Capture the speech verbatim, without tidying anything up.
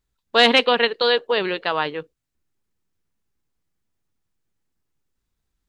Puedes recorrer todo el pueblo en caballo.